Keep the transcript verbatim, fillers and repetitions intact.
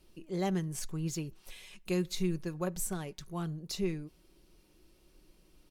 lemon squeezy, go to the website one two